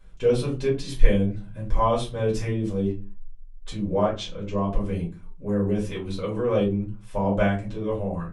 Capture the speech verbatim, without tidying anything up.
Joseph dipped his pen, and paused meditatively to watch a drop of ink, wherewith it was overladen, fall back into the horn.